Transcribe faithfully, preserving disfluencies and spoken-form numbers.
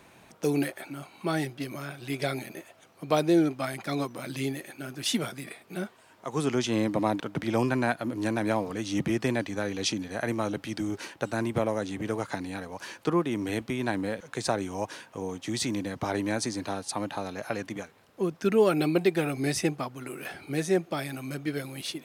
သုံးနဲ့နော်မှားရင်ပြင်မှာလေးကားငယ်နဲ့မပါတဲ့မပါရင်ကောင်းကောက်ပါလေးနဲ့နော်သူရှိပါသေးတယ်နော်အခုဆိုလို့ရှိရင်ဗမာတပြည်လုံးနဲ့အမြန်နဲ့ပြောင်းကိုလေရေပေးတဲ့ဒေသတွေလည်းရှိနေတယ်အဲ့ဒီမှာလည်းပြည်သူတသန်းနီးပါးလောက်ကရေပေးလောက်ကခံနေရတယ်ပေါ့သူတို့တွေမဲပေးနိုင်မဲ့ကိစ္စတွေရောဟို ယူ စီ နေနဲ့ဘာတွေများစီစဉ်ထားဆောင်ရွက်ထားတာလဲအဲ့လည်းသိပြတယ်ဟိုသူတို့ကနံပါတ်တစ်ကတော့မဲဆင်းပါဖို့လိုတယ်မဲဆင်းပါရင်တော့မဲပေးပိုင်ခွင့်ရှိတယ်